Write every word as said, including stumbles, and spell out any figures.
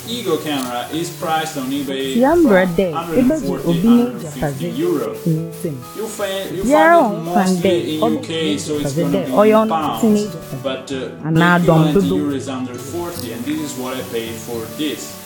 Eagle camera is priced on eBay from one hundred forty to one hundred fifty euro. You find, you find it mostly in U K, so it's going to be in pounds, but uh, the equivalent euro is under forty, and this is what I paid for this.